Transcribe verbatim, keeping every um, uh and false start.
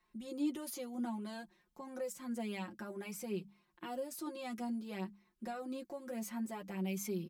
बिनि दसे उनावनो कंग्रेस हान्जाया गावनायसै आरो सनिया गान्धीया गावनि कंग्रेस हान्जा दानायसै।